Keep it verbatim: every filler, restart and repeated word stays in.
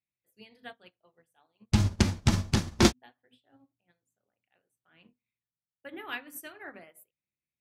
So we ended up like overselling that first show, and so like I was fine. But no, I was so nervous.